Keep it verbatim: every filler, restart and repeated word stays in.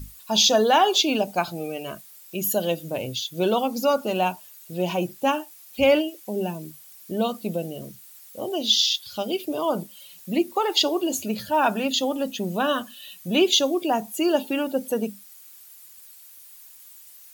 השלל שילקח ממנה יישרף באש. ולא רק זאת, אלא והייתה תל עולם, לא תיבנה עוד. זה עונש חריף מאוד. בלי כל אפשרות לסליחה, בלי אפשרות לתשובה, בלי אפשרות להציל אפילו את הצדיק.